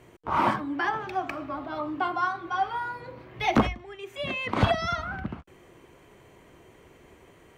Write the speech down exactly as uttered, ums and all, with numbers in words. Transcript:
Bam, bam, bam, bam, bam, bam, bam, desde el municipio.